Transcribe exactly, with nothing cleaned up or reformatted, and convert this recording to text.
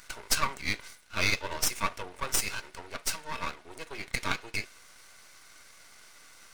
同參與喺俄羅斯發動軍事行動入侵烏克蘭滿一個月嘅大背景。